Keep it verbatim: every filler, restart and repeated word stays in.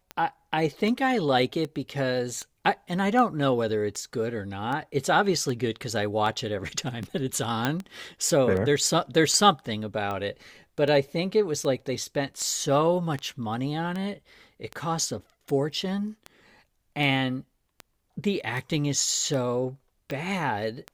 I, I think I like it because, I, and I don't know whether it's good or not. It's obviously good because I watch it every time that it's on. So Fair. there's some, there's something about it. But I think it was like they spent so much money on it. It costs a fortune. And the acting is so bad.